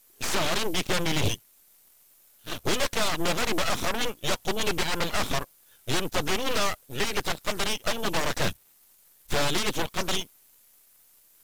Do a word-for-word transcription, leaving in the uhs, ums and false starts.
شهر بكامله. هناك مغاربة آخرون يقومون بعمل آخر، ينتظرون ليلة القدر المباركة. فليلة القدر